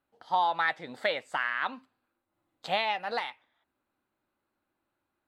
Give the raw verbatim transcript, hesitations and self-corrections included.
พอมาถึงเฟสสามแค่นั้นแหละ